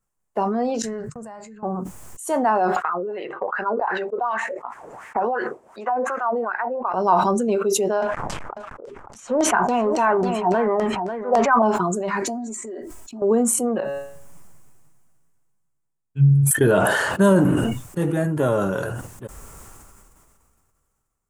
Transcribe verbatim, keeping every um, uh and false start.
咱们一直住在这种现代的房子里头，可能感觉不到什么，然后一旦住到那种爱丁堡的老房子里，会觉得，其实想象一下以前的人，以前的人住在这样的房子里，还真的是挺温馨的。嗯，是的，那那边的